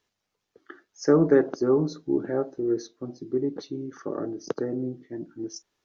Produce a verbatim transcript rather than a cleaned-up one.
So that those who have the responsibility for understanding can understand.